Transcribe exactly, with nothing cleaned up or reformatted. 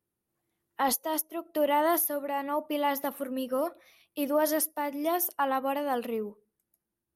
Està estructurada sobre nou pilars de formigó i dues espatlles a la vora del riu.